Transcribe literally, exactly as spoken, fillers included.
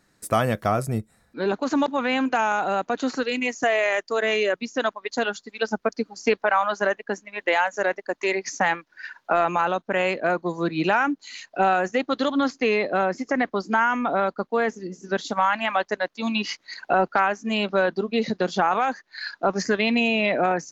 stanja kazni? Lahko samo povem, da pač v Sloveniji se je torej bistveno povečalo število zaprtih oseb ravno zaradi kaznivih dejanj, zaradi katerih sem malo prej govorila. Zdaj podrobnosti sicer ne poznam, kako je z izvrševanjem alternativnih kazni v drugih državah. V Sloveniji